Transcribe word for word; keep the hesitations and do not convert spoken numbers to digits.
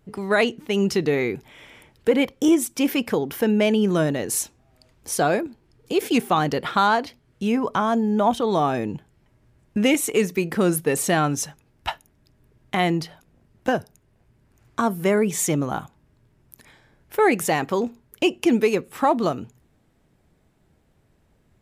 Great thing to do. But it is difficult for many learners. So, if you find it hard, you are not alone. This is because the sounds p and b are very similar. For example, it can be a problem